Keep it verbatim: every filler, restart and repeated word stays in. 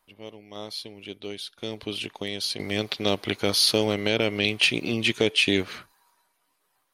Reservar um máximo de dois campos de conhecimento na aplicação é meramente indicativo.